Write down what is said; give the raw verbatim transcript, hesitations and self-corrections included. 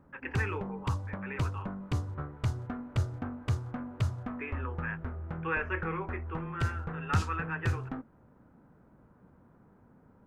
कितने लोग हो वहाँ पे पहले बताओ? तीन लोग हैं। तो ऐसा करो कि तुम लाल वाला गाजर होता